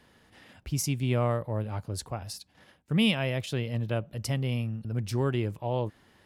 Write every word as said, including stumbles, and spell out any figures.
P C V R or the Oculus Quest. For me, I actually ended up attending the majority of all